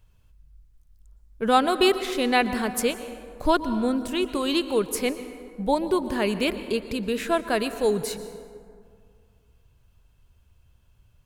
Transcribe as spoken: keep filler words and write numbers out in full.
রণবীর সেনার ধাঁচে খোদ মন্ত্রীই তৈরি করছেন বন্দুকধারীদের একটি বেসরকারি ফৌজ।